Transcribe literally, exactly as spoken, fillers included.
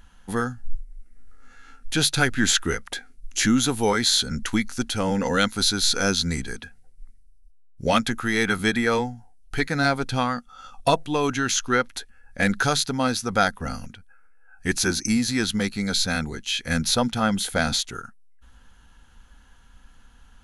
Over. Just type your script, choose a voice, and tweak the tone or emphasis as needed. Want to create a video? Pick an avatar, upload your script, and customize the background. It's as easy as making a sandwich, and sometimes faster.